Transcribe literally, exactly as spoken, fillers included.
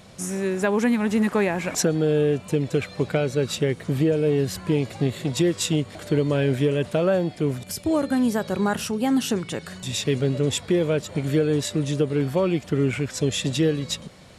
z założeniem rodziny kojarzę. Chcemy tym też pokazać, jak wiele jest pięknych dzieci, które mają wiele talentów. Współorganizator marszu Jan Szymczyk. Dzisiaj będą śpiewać, jak wiele jest ludzi dobrych woli, którzy chcą się dzielić.